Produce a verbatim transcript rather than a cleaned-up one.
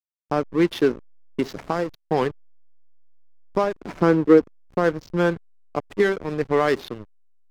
had reached its highest point. Five hundred tribesmen appeared on the horizon.